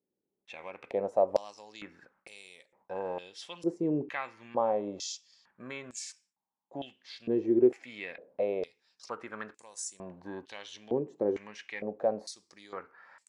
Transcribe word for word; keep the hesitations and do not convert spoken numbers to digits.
Já agora, para quem não sabe, Valladolid é, uh, se formos assim um bocado mais, menos cultos na geografia, é relativamente próximo de Trás-os-Montes. Trás-os-Montes que é no canto superior